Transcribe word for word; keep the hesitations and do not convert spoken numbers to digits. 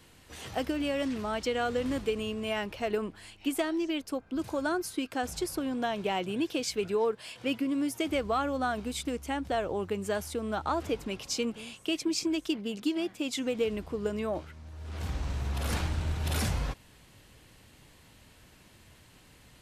Agoliar'ın maceralarını deneyimleyen Callum, gizemli bir topluluk olan suikastçı soyundan geldiğini keşfediyor ve günümüzde de var olan güçlü Templar organizasyonunu alt etmek için geçmişindeki bilgi ve tecrübelerini kullanıyor.